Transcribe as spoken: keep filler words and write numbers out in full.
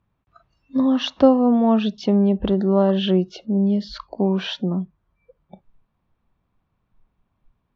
Ну а что вы можете мне предложить? Мне скучно.